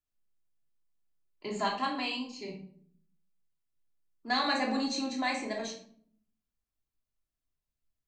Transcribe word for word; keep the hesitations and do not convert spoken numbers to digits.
Exatamente. Não, mas é bonitinho demais, sim. Dá pra...